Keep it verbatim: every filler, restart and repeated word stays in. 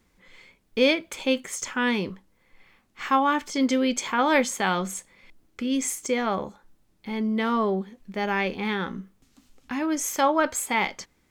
It takes time. How often do we tell ourselves, "Be still and know that I am"? I was so upset